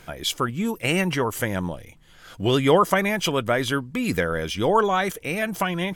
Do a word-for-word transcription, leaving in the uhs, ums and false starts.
for you and your family. Will your financial advisor be there as your life and financial